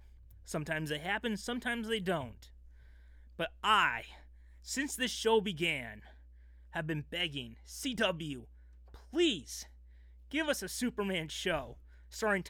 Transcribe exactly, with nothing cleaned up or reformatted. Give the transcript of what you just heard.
Sometimes they happen, sometimes they don't. But I, since this show began, have been begging C W, please give us a Superman show starring